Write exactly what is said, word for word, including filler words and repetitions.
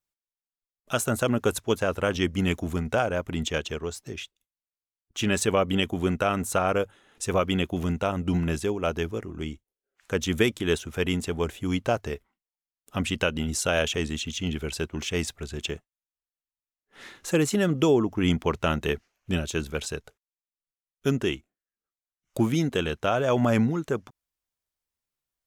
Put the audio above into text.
Asta înseamnă că îți poți atrage binecuvântarea prin ceea ce rostești. Cine se va binecuvânta în țară, se va binecuvânta în Dumnezeul adevărului, căci vechile suferințe vor fi uitate. Am citat din Isaia șaizeci și cinci, versetul șaisprezece. Să reținem două lucruri importante din acest verset. Întâi, cuvintele tale au mai multă